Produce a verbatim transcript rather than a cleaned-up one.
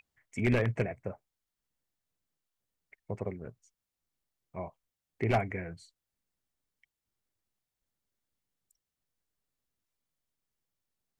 تقيلة، أنت لعبتها الفترة اللي فاتت؟ أه، تقيلة على الجهاز.